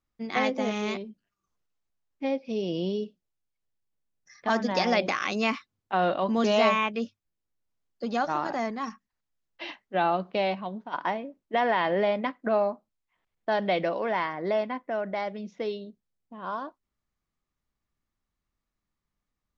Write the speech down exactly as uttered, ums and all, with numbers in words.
Ai thế ta? thì thế thì Thôi câu tôi trả lời này đại nha. ờ ok Mozart đi. Tôi nhớ có cái rồi tên đó à. rồi ok, không phải, đó là Leonardo, tên đầy đủ là Leonardo da Vinci đó.